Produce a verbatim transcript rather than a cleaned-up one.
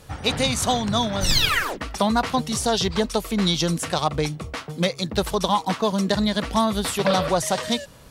était son nom. Ton apprentissage est bientôt fini, jeune scarabée. Mais il te faudra encore une dernière épreuve sur la voie sacrée